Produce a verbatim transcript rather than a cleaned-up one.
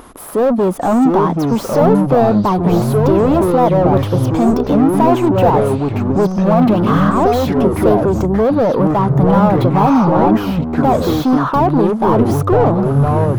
Sylvia's own thoughts were so filled by the mysterious letter which was pinned inside her dress, with wondering how she could safely deliver it without the knowledge of anyone, that she hardly thought of school.